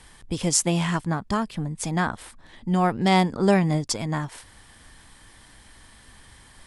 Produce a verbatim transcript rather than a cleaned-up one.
because they have not documents enough, nor men learned enough.